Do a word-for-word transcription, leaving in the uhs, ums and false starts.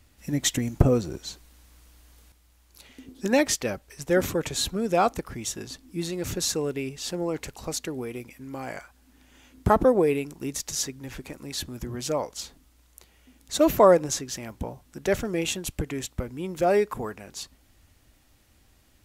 in extreme poses. The next step is therefore to smooth out the creases using a facility similar to cluster weighting in Maya. Proper weighting leads to significantly smoother results. So far in this example, the deformations produced by mean value coordinates